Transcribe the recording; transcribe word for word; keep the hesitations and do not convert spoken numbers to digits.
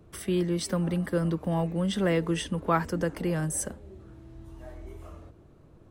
O filho estão brincando com alguns legos no quarto da criança.